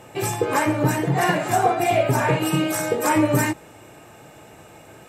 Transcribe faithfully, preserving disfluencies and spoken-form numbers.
हनुमंत शोभे पायी हनुमंत